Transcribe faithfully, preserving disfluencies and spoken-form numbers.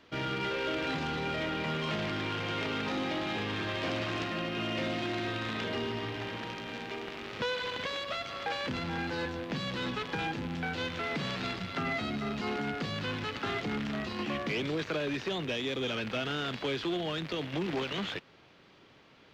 En nuestra edición de ayer de La Ventana, pues hubo momentos muy buenos.